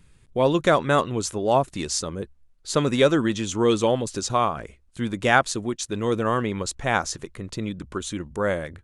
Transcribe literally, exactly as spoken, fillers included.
While Lookout Mountain was the loftiest summit, some of the other ridges rose almost as high, through the gaps of which the Northern Army must pass if it continued the pursuit of Bragg.